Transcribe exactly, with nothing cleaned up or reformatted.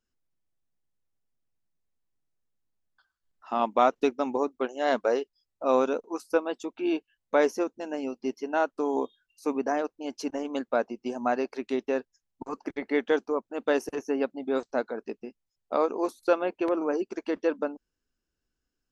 हाँ, बात तो एकदम बहुत बढ़िया है भाई। और उस समय चूंकि पैसे उतने नहीं होते थे ना, तो सुविधाएं उतनी अच्छी नहीं मिल पाती थी। हमारे क्रिकेटर, बहुत क्रिकेटर तो अपने पैसे से ही अपनी व्यवस्था करते थे। और उस समय केवल वही क्रिकेटर बन